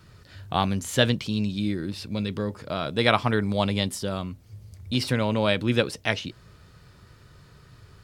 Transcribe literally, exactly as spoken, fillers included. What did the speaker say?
um, in seventeen years when they broke. Uh, they got one hundred one against um, Eastern Illinois. I believe that was actually